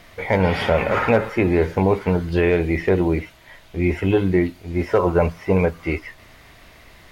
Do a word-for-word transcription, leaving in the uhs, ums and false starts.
Rrbeḥ-nsen akken ad tidir tmurt n Lezzayer di talwit, di tlelli, di teɣdemt tinmettit.